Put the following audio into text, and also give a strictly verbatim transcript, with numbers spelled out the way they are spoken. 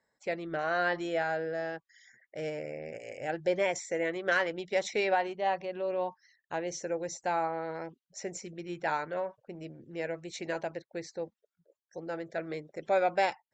animali, al, eh, e al benessere animale. Mi piaceva l'idea che loro avessero questa sensibilità, no? Quindi mi ero avvicinata per questo fondamentalmente. Poi vabbè,